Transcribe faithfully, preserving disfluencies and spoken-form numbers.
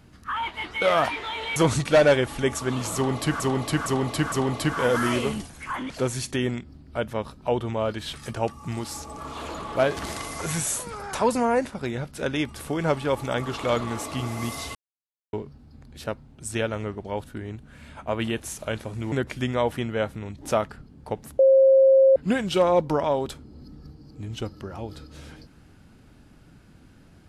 Ja. So ein kleiner Reflex, wenn ich so einen Typ, so einen Typ, so einen Typ, so einen Typ erlebe, dass ich den einfach automatisch enthaupten muss. Weil es ist tausendmal einfacher, ihr habt es erlebt. Vorhin habe ich auf ihn eingeschlagen, es ging nicht. Ich habe sehr lange gebraucht für ihn. Aber jetzt einfach nur eine Klinge auf ihn werfen und zack, Kopf. Ninja Braut. Ninja Braut.